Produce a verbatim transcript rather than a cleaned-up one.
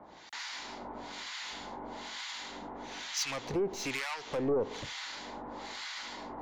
смотреть сериал «Полет».